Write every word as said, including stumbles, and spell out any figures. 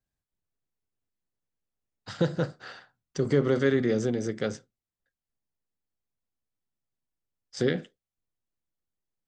¿Tú qué preferirías en ese caso? ¿Sí?